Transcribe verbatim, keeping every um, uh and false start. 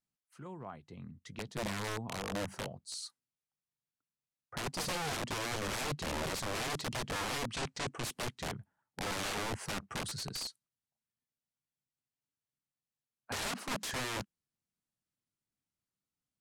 Flow writing to get to know our own thoughts. Practicing how to write is a way to get a more objective perspective on our thought processes. A helpful tool